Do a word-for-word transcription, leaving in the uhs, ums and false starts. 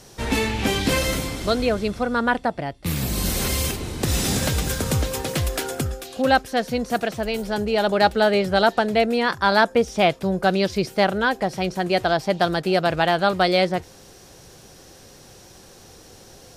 Bon dia, us informa Marta Prat. Col·lapse sense precedents en dia laborable des de la pandèmia a l'A P set. Un camió cisterna que s'ha incendiat a les set del matí a Barberà del Vallès